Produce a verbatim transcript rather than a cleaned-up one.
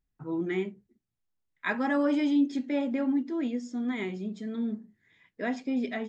bom, né? Agora, hoje a gente perdeu muito isso, né? A gente não. Eu acho que a